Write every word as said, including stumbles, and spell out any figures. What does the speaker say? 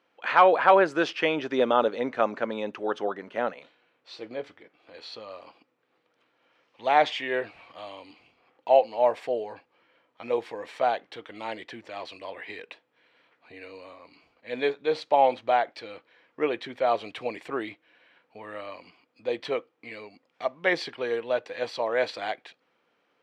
How how has this changed the amount of income coming in towards Oregon County? Significant. It's uh, last year, um, Alton R four, I know for a fact, took a ninety-two thousand dollar hit. You know, um, and this, this spawns back to really two thousand twenty-three, where um, they took, you know, uh, basically let the S R S Act